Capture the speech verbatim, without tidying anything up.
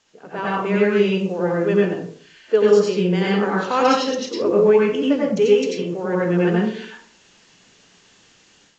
about marrying foreign women. Philistine men are cautioned to avoid even dating foreign women